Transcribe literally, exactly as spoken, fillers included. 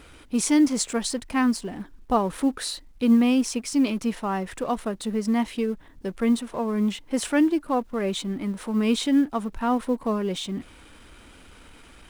He sent his trusted counsellor, Paul Fouques, in May sixteen eighty-five to offer to his nephew, the Prince of Orange, his friendly cooperation in the formation of a powerful coalition.